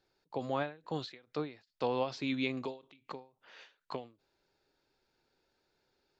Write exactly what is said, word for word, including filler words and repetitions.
cómo era el concierto y es todo así bien gótico, con